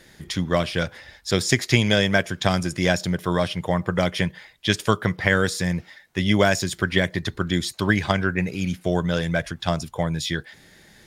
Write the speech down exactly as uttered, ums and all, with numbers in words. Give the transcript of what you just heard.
to Russia. So sixteen million metric tons is the estimate for Russian corn production. Just for comparison, the U S is projected to produce three hundred eighty-four million metric tons of corn this year.